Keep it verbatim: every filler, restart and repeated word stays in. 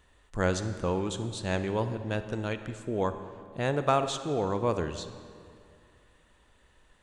present those whom Samuel had met the night before, and about a score of others.